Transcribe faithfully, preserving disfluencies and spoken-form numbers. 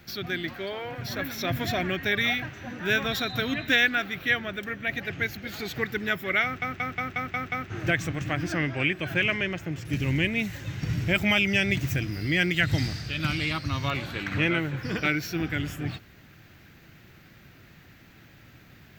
Στο τελικό, σαφώς ανώτεροι, δεν δώσατε ούτε ένα δικαίωμα, δεν πρέπει να έχετε πέσει πίσω στο σκόρ μια φορά. Εντάξει, το προσπαθήσαμε πολύ, το θέλαμε, είμαστε συγκεντρωμένοι. Έχουμε άλλη μια νίκη θέλουμε, μια νίκη ακόμα. Και ένα lay-up να βάλει θέλουμε. Ευχαριστούμε, καλή συνέχεια.